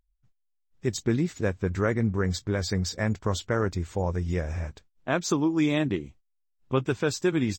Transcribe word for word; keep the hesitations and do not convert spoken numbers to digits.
It's believed that the dragon brings blessings and prosperity for the year ahead. Absolutely, Andy. But the festivities